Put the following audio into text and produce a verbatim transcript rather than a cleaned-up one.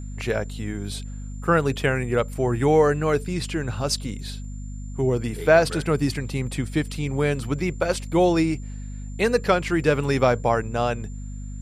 Jack Hughes, currently tearing it up for your Northeastern Huskies, who are the fastest Northeastern team to fifteen wins with the best goalie in the country, Devin Levi, bar none.